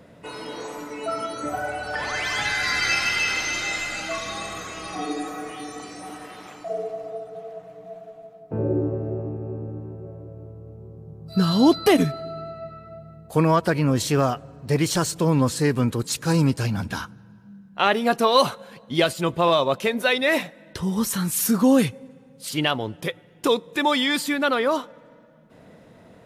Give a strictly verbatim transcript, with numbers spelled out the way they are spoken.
治ってる。この辺りの石はデリシャストーンの成分と近いみたいなんだ。ありがとう。癒しのパワーは健在ね。父さんすごい。シナモンってとっても優秀なのよ。